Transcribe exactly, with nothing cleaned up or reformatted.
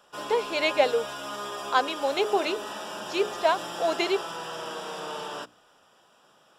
হেরে গেল। আমি মনে করি জিতটা ওদেরই।